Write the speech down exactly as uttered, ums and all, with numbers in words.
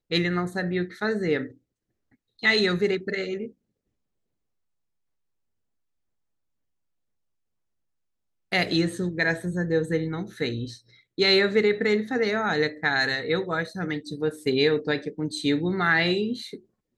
Ele não sabia o que fazer. E aí eu virei para ele, é, isso, graças a Deus, ele não fez. E aí eu virei para ele e falei, olha, cara, eu gosto realmente de você, eu tô aqui contigo, mas